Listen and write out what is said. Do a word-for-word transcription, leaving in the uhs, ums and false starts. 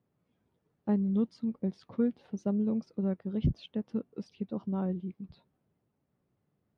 Eine Nutzung als Kult-, Versammlungs- oder Gerichtsstätte ist jedoch naheliegend.